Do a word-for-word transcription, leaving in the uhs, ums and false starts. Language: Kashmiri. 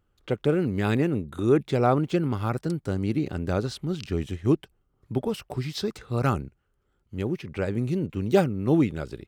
انسٹرکٹرن میانین گٲڑۍ چلاونہٕ چن مہارتن تعمیری اندازس منز جٲیزٕ ہیوٚت، بہٕ گوس خوشی سۭتۍ حٲران۔ مےٚ وچھ ڈرایونگ ہنٛد دنیا نوٚوے نظرِ۔